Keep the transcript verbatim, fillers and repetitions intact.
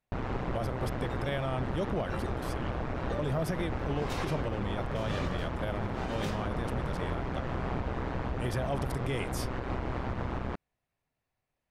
Vai sä rupesit treenaan joku aika sitten sillä? Olihan sekin ollut ison volyymin jatkaa aiemmin ja treenannut voimaa ja ties mitä siinä, että ei se out of the gates.